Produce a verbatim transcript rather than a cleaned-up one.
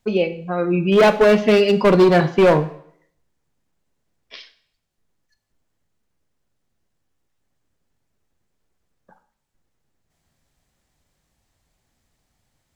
bien, o sea, vivía pues en, en coordinación.